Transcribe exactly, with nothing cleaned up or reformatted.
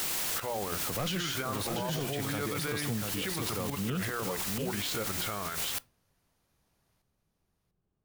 Towarzysz rozpoczął ciekawie stosunki z Zbrodni.